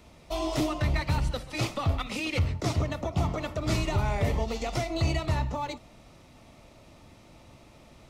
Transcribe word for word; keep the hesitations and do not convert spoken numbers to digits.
I think I got the fever, I'm heated, bumping up, I'm bumping up the meter. Label me a ringleader, mad party.